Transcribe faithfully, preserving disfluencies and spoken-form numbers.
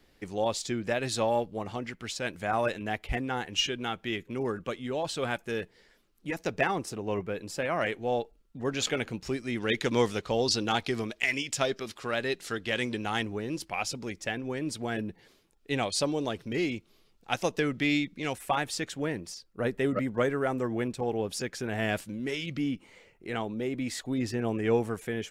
they've lost to. That is all one hundred percent valid, and that cannot and should not be ignored. But you also have to, you have to balance it a little bit and say, all right, well, we're just going to completely rake them over the coals and not give them any type of credit for getting to nine wins, possibly ten wins, when, you know, someone like me, I thought they would be, you know, five, six wins, right? They would be right around their win total of six and a half, maybe, you know, maybe squeeze in on the over finish